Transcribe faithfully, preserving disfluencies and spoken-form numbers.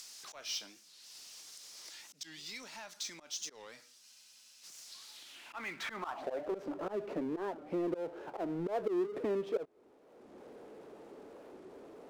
Question. Do you have too much joy? I mean, too much. Like, listen, I cannot handle another pinch of...